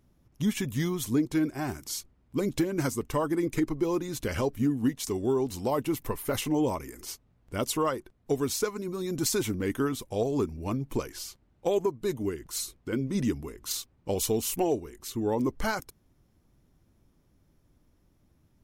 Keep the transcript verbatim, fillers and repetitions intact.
You should use LinkedIn Ads. LinkedIn has the targeting capabilities to help you reach the world's largest professional audience. That's right, over seventy million decision makers all in one place. All the big wigs, then medium wigs, also small wigs who are on the path